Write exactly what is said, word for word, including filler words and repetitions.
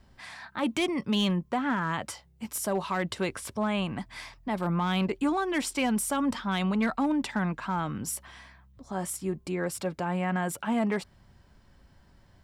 I didn't mean that. It's so hard to explain. Never mind, you'll understand sometime when your own turn comes. Bless you, dearest of Dianas, I understand.